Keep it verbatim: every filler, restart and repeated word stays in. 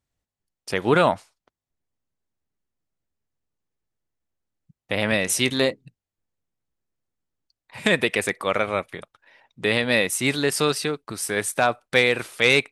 ¿Seguro? Déjeme decirle de que se corre rápido. Déjeme decirle, socio, que usted está perfecto.